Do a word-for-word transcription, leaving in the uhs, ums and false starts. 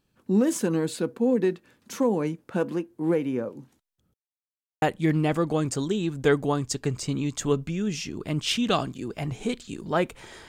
Listener-supported Troy Public Radio. That you're never going to leave, they're going to continue to abuse you and cheat on you and hit you. Like,